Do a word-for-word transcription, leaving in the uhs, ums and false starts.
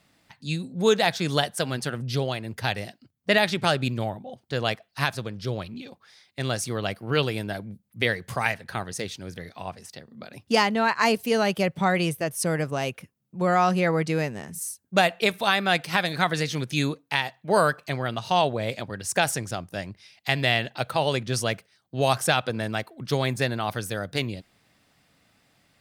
you would actually let someone sort of join and cut in. That'd actually probably be normal to like have someone join you, unless you were like really in that very private conversation. It was very obvious to everybody. Yeah, no, I, I feel like at parties that's sort of like, we're all here, we're doing this. But if I'm like having a conversation with you at work and we're in the hallway and we're discussing something, and then a colleague just like walks up and then like joins in and offers their opinion.